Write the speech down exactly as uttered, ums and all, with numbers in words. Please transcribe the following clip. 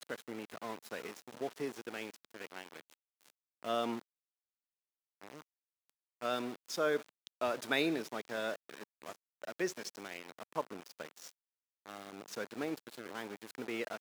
question we need to answer is, what is a domain-specific language? Um, um, so, uh, domain is like a, a business domain, a problem space. Um, so a domain-specific language is going to be a